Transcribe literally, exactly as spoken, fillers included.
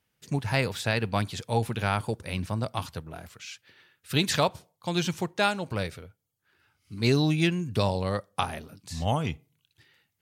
moet hij of zij de bandjes overdragen op een van de achterblijvers. Vriendschap kan dus een fortuin opleveren. Million Dollar Island. Mooi.